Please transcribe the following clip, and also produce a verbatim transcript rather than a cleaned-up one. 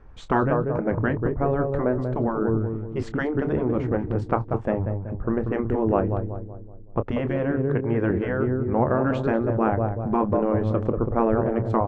started, and the great propeller commenced to whir. He screamed to the Englishman to stop the thing and permit him to alight. But the aviator could neither hear nor understand the black above the noise of the propeller and exhaust.